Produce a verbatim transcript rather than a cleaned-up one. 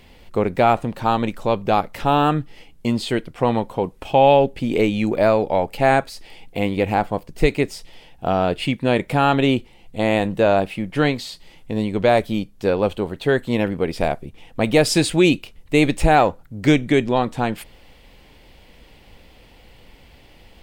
Go to gotham comedy club dot com, insert the promo code Paul, P A U L, all caps, and you get half off the tickets. Uh, cheap night of comedy and uh, a few drinks, and then you go back, eat uh, leftover turkey, and everybody's happy. My guest this week, Dave Attell, good, good, long time.